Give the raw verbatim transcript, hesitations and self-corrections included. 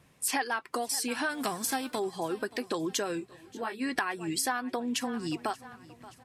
赤鱲角是香港西部海域的島嶼，位於大嶼山東涌以北。